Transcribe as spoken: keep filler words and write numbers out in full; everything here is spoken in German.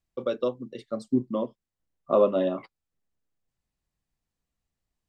bei Dortmund echt ganz gut noch. Aber naja.